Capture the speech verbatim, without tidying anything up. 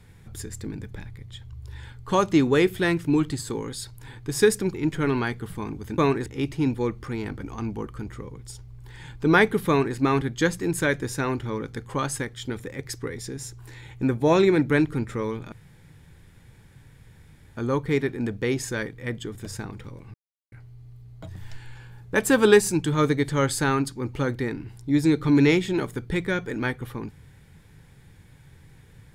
system in the package. Called the Wavelength Multisource, the system's internal microphone with an eighteen volt preamp and onboard controls. The microphone is mounted just inside the sound hole at the cross-section of the X-braces, and the volume and blend control are located in the bass side edge of the sound hole. Let's have a listen to how the guitar sounds when plugged in, using a combination of the pickup and microphone.